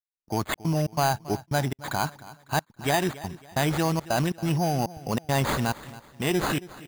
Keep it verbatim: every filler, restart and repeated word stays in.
ご注文はお決まりですか？はい、ギャルソン、会場のダム日本をお願いします。メルシー。